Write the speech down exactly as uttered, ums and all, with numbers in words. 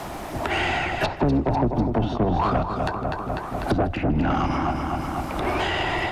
Jsem ochotný poslouchat. Začínám.